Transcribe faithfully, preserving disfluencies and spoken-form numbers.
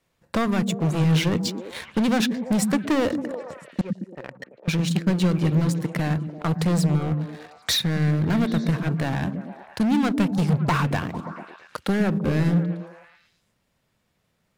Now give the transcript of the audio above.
uwierzyć, ponieważ niestety, że jeśli chodzi o diagnostykę autyzmu czy nawet A D H D, to nie ma takich badań, które by